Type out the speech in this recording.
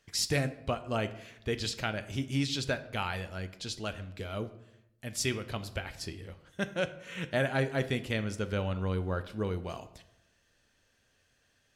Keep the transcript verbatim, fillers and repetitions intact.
extent, but like they just kind of he, he's just that guy that like just let him go and see what comes back to you. And I, I think him as the villain really worked really well.